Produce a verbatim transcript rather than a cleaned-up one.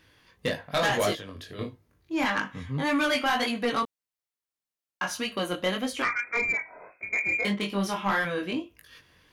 Yeah, I like watching it. them too. Yeah, mm-hmm. and I'm really glad that you've been open. Last week was a bit of a struggle. I didn't think it was a horror movie.